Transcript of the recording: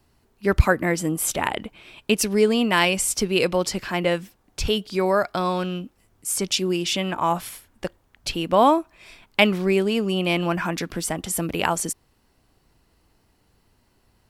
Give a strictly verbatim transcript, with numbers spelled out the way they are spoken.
your partner's instead. It's really nice to be able to kind of take your own situation off the table and really lean in one hundred percent to somebody else's.